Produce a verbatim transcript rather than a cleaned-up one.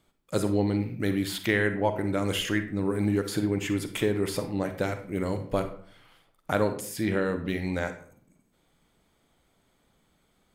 as a woman, maybe scared walking down the street in, the, in New York City when she was a kid or something like that, you know, but I don't see her being that